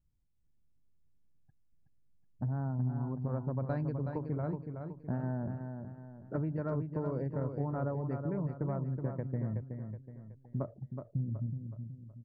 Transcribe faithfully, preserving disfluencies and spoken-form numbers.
हाँ हाँ, वो थोड़ा सा बताएंगे तुमको फिलहाल। अ, अभी जरा उसको एक फोन आ रहा है वो देख ले, उसके बाद में क्या कहते हैं। ब, ब, ब,